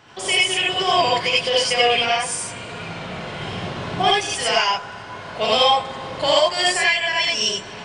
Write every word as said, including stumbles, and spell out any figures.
構成することを目的としております。本日はこの航空祭のために